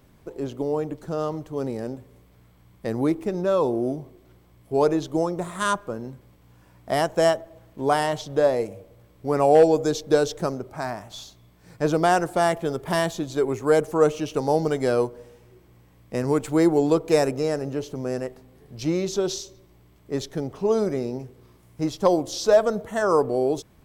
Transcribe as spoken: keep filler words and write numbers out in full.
is going to come to an end, and we can know what is going to happen at that last day when all of this does come to pass. As a matter of fact, in the passage that was read for us just a moment ago, and which we will look at again in just a minute, Jesus is concluding. He's told seven parables.